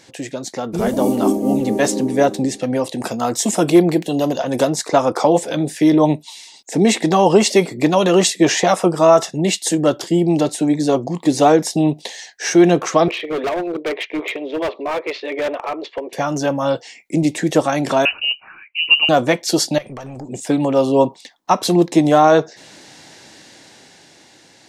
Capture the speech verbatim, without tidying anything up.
Natürlich ganz klar drei Daumen nach oben, die beste Bewertung, die es bei mir auf dem Kanal zu vergeben gibt und damit eine ganz klare Kaufempfehlung. Für mich genau richtig, genau der richtige Schärfegrad, nicht zu übertrieben, dazu wie gesagt gut gesalzen, schöne crunchige Laugengebäckstückchen, sowas mag ich sehr gerne, abends vom Fernseher mal in die Tüte reingreifen, wegzusnacken bei einem guten Film oder so, absolut genial.